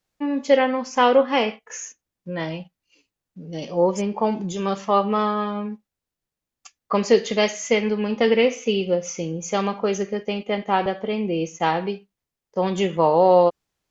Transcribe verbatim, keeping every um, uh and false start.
Um Tiranossauro Rex, né? É, ouvem com- de uma forma como se eu estivesse sendo muito agressiva, assim. Isso é uma coisa que eu tenho tentado aprender, sabe? Tom de voz.